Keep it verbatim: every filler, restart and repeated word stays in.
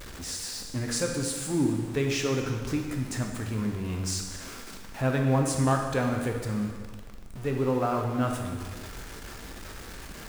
and except as food, they showed a complete contempt for human beings. Having once marked down a victim, they would allow nothing